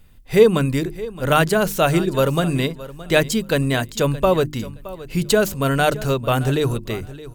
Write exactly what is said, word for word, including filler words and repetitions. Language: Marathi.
हे मंदिर राजा साहिल वर्मनने त्याची कन्या चंपावती हिच्या स्मरणार्थ बांधले होते.